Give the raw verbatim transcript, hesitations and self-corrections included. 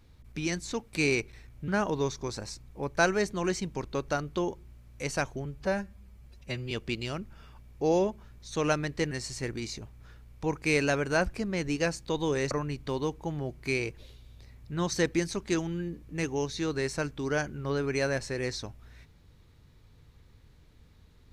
pienso que una o dos cosas, o tal vez no les importó tanto esa junta, en mi opinión, o solamente en ese servicio, porque la verdad que me digas todo eso y todo como que, no sé, pienso que un negocio de esa altura no debería de hacer eso.